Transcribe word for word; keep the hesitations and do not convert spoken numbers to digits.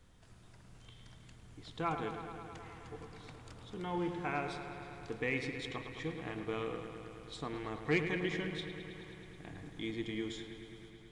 We started fourths. So now it has the basic structure and well, some uh, preconditions and easy to use.